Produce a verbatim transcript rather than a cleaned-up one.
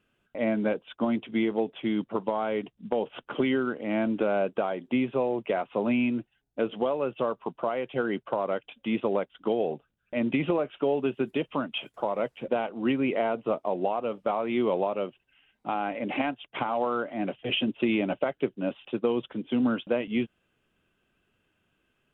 and that's going to be able to provide both clear and uh, dyed diesel, gasoline, as well as our proprietary product, Diesel X Gold. And Diesel X Gold is a different product that really adds a, a lot of value, a lot of uh, enhanced power and efficiency and effectiveness to those consumers that use